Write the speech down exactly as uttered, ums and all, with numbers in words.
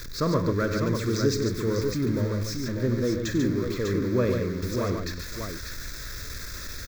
Some of the regiments resisted for a few moments, and then they too were carried away in flight.